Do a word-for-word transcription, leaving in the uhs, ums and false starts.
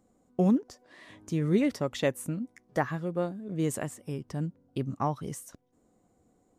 Und die Real Talk schätzen darüber, wie es als Eltern eben auch ist.